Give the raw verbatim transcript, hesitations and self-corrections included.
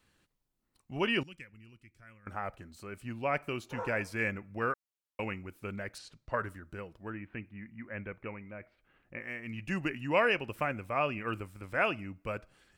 What do you look at when you look at Kyler and Hopkins? If you lock those two guys in, where are you going with the next part of your build? Where do you think you, you end up going next? And, and you do, but you are able to find the value or the the value, but